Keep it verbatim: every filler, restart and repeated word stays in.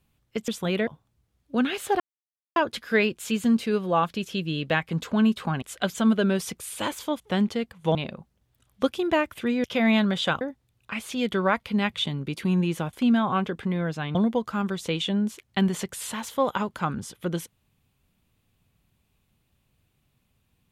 It's years later. When I set out to create season two of Lofty T V back in twenty twenty of some of the most successful, authentic, vulnerable. Looking back three years, Carrie Ann Michelle, I see a direct connection between these female entrepreneurs I know, vulnerable conversations, and the successful outcomes for this